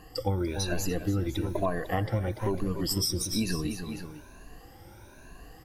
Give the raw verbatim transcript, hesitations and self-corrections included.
The Aureus has the ability to acquire antimicrobial resistance easily.